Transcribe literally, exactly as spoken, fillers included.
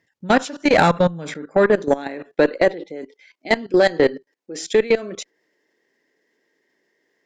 Much of the album was recorded live but edited and blended with studio material.